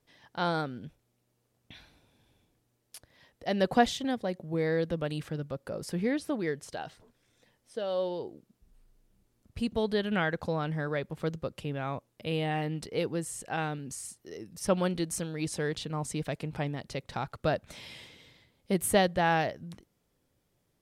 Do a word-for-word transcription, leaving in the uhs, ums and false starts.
Um, and the question of like where the money for the book goes. So here's the weird stuff. So People did an article on her right before the book came out, and it was um, s- someone did some research, and I'll see if I can find that TikTok, but it said that